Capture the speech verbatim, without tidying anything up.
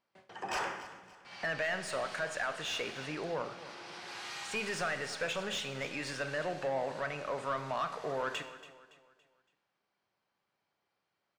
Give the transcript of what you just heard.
and the bandsaw cuts out the shape of the ore. Steve designed a special machine that uses a metal ball running over a mock ore to